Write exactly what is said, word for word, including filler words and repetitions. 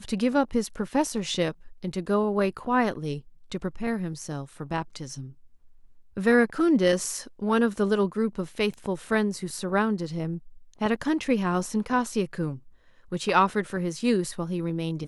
to give up his professorship and to go away quietly to prepare himself for baptism. Verecundus, one of the little group of faithful friends who surrounded him, had a country house in Cassiacum, which he offered for his use while he remained in